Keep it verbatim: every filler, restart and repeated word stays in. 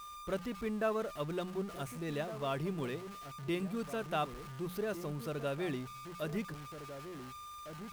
प्रतिपिंडावर अवलंबून असलेल्या वाढीमुळे डेंग्यूचा ताप दुसऱ्या संसर्गावेळी अधिक